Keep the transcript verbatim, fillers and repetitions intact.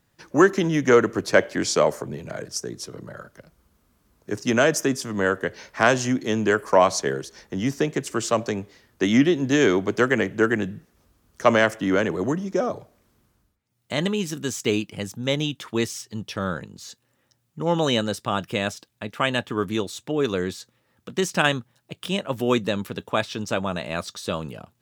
Where can you go to protect yourself from the United States of America? If the United States of America has you in their crosshairs and you think it's for something that you didn't do, but they're gonna they're gonna come after you anyway, where do you go? Enemies of the State has many twists and turns. Normally on this podcast, I try not to reveal spoilers, but this time I can't avoid them for the questions I want to ask Sonia.